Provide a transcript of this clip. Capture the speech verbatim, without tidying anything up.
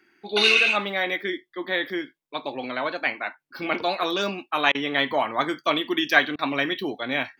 กูไม่รู้จะทำยังไงเนี่ยคือโอเคคือเราตกลงกันแล้วว่าจะแต่งแต่คือมันต้องเอาเริ่มอะไรยังไงก่อนวะคือตอนนี้กูดีใจจนทำอะไรไม่ถูกอ่ะเนี่ย